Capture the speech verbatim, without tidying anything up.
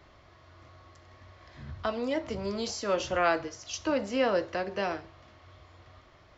а мне ты не несешь радость что делать тогда